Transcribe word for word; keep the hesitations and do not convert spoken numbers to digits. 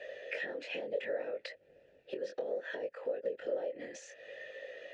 Count handed her out. He was all high courtly politeness.